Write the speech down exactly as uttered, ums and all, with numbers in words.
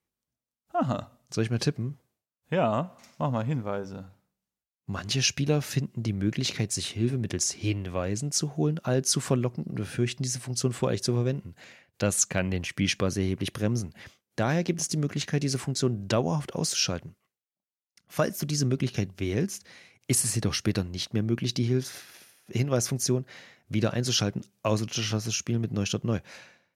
Aha. Soll ich mal tippen? Ja, mach mal Hinweise. Manche Spieler finden die Möglichkeit, sich Hilfe mittels Hinweisen zu holen, allzu verlockend und befürchten, diese Funktion vorher zu verwenden. Das kann den Spielspaß erheblich bremsen. Daher gibt es die Möglichkeit, diese Funktion dauerhaft auszuschalten. Falls du diese Möglichkeit wählst, ist es jedoch später nicht mehr möglich, die Hilf- Hinweisfunktion wieder einzuschalten, außer du startest das Spiel mit Neustart neu.